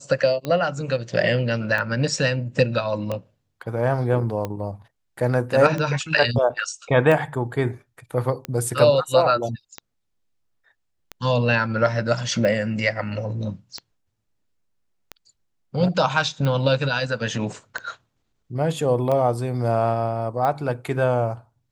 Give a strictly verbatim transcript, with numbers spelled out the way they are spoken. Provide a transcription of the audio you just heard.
قصدك والله العظيم كانت بتبقى ايام جامده يا عم، نفسي الايام دي ترجع والله. كانت ايام جامده والله. كانت ايام الواحد وحش الايام دي جامده يا اسطى. كضحك وكده كانت- بس اه كانت والله دراسه والله. العظيم. اه والله يا عم الواحد وحش الايام دي يا عم والله. وانت وحشتني والله كده، عايز ابقى اشوفك. ماشي والله العظيم، ابعت لك كده